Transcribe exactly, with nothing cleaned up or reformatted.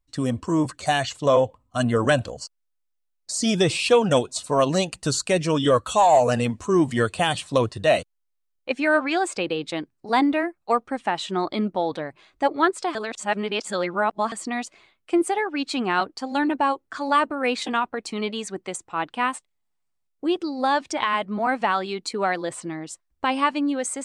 to improve cash flow on your rentals. See the show notes for a link to schedule your call and improve your cash flow today. If you're a real estate agent, lender, or professional in Boulder that wants to help seventy-eight listeners, consider reaching out to learn about collaboration opportunities with this podcast. We'd love to add more value to our listeners by having you assist